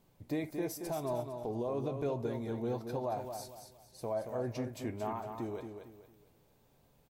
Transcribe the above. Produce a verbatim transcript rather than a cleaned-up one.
Dig this tunnel below the building, it will collapse, so I urge you to not do it.